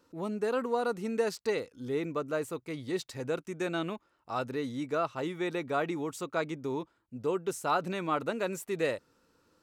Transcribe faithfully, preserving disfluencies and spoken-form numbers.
ಒಂದೆರಡ್ ವಾರದ್ ಹಿಂದೆ ಅಷ್ಟೇ ಲೇನ್ ಬದ್ಲಾಯ್ಸೋಕೆ ಎಷ್ಟ್ ಹೆದರ್ತಿದ್ದೆ ನಾನು, ಆದ್ರೆ ಈಗ ಹೈವೇಲೇ ಗಾಡಿ ಓಡ್ಸೋಕಾಗಿದ್ದು ದೊಡ್ಡ್ ಸಾಧ್ನೆ ಮಾಡ್ದಂಗ್ ಅನ್ಸ್ತಿದೆ.